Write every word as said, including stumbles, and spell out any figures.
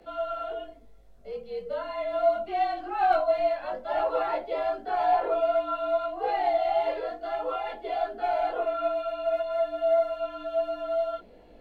И кидаю петровые, оставайте здоровы, оставайте здоровы.